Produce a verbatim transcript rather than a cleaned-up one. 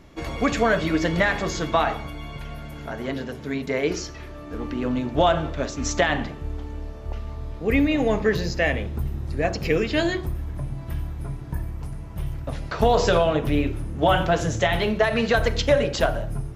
Which one of you is a natural survivor? By the end of the three days, there will be only one person standing. What do you mean one person standing? Do we have to kill each other? Of course there will only be one person standing. That means you have to kill each other.